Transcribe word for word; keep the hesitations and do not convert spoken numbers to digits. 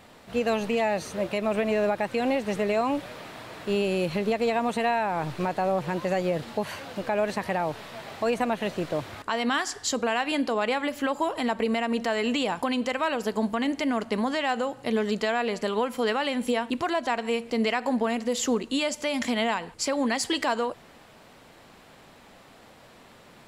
Aquí dos días que hemos venido de vacaciones desde León y el día que llegamos era matador antes de ayer. Uf, un calor exagerado. Hoy está más fresquito. Además, soplará viento variable flojo en la primera mitad del día, con intervalos de componente norte moderado en los litorales del Golfo de Valencia y por la tarde tenderá a componente sur y este en general, según ha explicado